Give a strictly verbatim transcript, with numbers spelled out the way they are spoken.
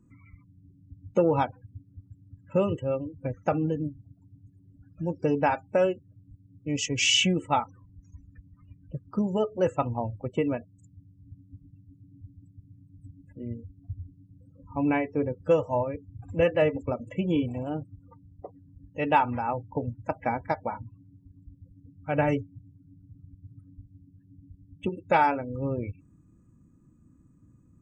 tu hành hướng thượng về tâm linh, muốn tự đạt tới những sự siêu phàm để cứu vớt lấy phần hồn của chính mình. Thì hôm nay tôi được cơ hội đến đây một lần thứ nhì nữa để đàm đạo cùng tất cả các bạn. Ở đây chúng ta là người